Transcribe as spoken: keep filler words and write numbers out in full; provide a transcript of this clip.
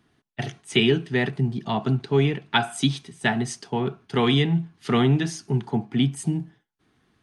Erzählt werden die Abenteuer aus Sicht seines treuen Freundes und Komplizen